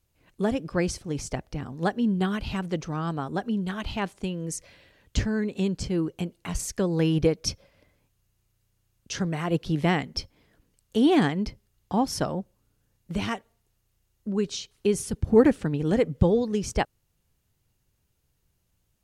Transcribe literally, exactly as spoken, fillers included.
Let it gracefully step down. Let me not have the drama. Let me not have things turn into an escalated traumatic event. And also that which is supportive for me, let it boldly step